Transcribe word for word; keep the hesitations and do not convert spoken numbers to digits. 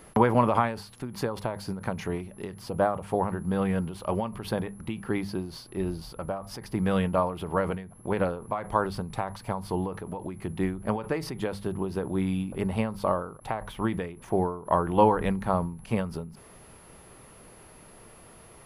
We have one of the highest food sales taxes in the country. It's about a four hundred million dollars. A one percent decrease is, is about sixty million dollars of revenue. We had a bipartisan tax council look at what we could do, and what they suggested was that we enhance our tax rebate for our lower income Kansans.